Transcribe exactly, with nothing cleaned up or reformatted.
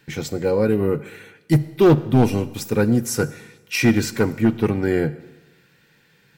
Сейчас наговариваю. И тот должен посторониться через компьютерные